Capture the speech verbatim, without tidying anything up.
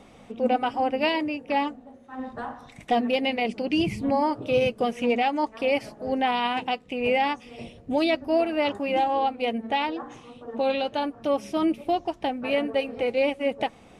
Cultura más orgánica, también en el turismo, que consideramos que es una actividad muy acorde al cuidado ambiental, por lo tanto son focos también de interés de estas